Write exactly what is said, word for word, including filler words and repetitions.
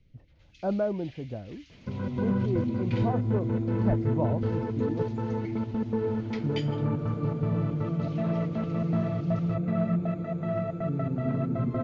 a moment ago, which is impossible test box.